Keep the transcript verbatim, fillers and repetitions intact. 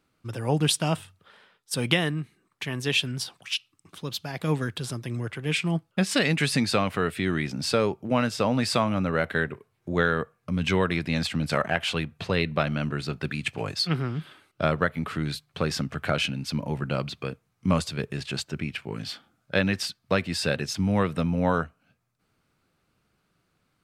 of their older stuff. So again, transitions, whoosh, flips back over to something more traditional. It's an interesting song for a few reasons. So one, it's the only song on the record where a majority of the instruments are actually played by members of the Beach Boys. Mm-hmm. Uh, Wrecking Crews play some percussion and some overdubs, but most of it is just the Beach Boys. And it's, like you said, it's more of the more